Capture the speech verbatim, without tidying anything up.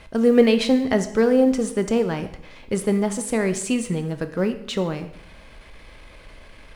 Illumination as brilliant as the daylight is the necessary seasoning of a great joy.